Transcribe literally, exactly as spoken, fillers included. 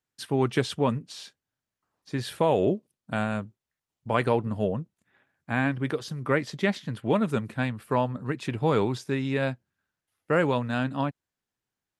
for Just Once. This is Foal uh, by Golden Horn. And we got some great suggestions. One of them came from Richard Hoyles, the uh, very well-known